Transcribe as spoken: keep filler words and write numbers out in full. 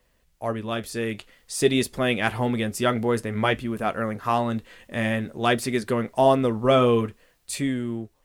R B Leipzig. City is playing at home against Young Boys. They might be without Erling Haaland. And Leipzig is going on the road to